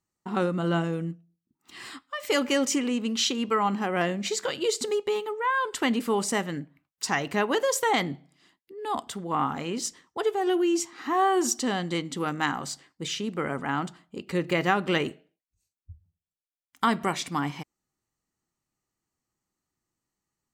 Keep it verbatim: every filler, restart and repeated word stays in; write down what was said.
home alone. I feel guilty leaving Sheba on her own. She's got used to me being around twenty-four seven. Take her with us then. Not wise. What if Eloise has turned into a mouse? With Sheba around, it could get ugly. I brushed my hair.